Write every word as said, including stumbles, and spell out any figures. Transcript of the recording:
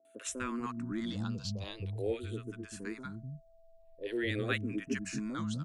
Dost thou not really understand the causes of the disfavor? Every enlightened Egyptian knows them.